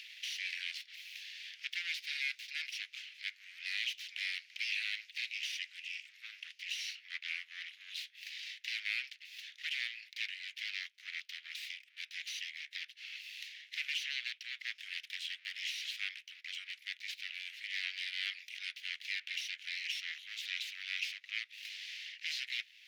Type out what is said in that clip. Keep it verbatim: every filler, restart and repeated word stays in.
A tapasztalat nem csak megújulást, de néhány egészségügyi gondot is magával hoz. Témánk, hogyan kerüljük el akkor a tavaszi betegségeket. Kedves hallgatók, a következőkben is számítunk az önök megtisztelő figyelmére, illetve a kérdésekre és a hozzászólásokra. Ezeket